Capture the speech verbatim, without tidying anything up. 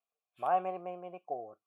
ไม่ไม่ไม่ไม่ได้โกรธ